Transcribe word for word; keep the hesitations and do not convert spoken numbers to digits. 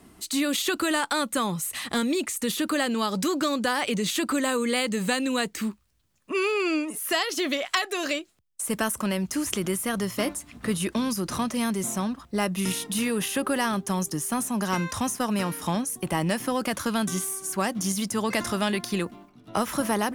Du chocolat intense, un mix de chocolat noir d'Ouganda et de chocolat au lait de Vanuatu. Mmh, ça, je vais adorer. C'est parce qu'on aime tous les desserts de fête que du onze au trente et un décembre, la bûche Duo chocolat intense de cinq cents grammes transformée en France est à neuf euros quatre-vingt-dix, soit dix-huit euros quatre-vingts le kilo. Offre valable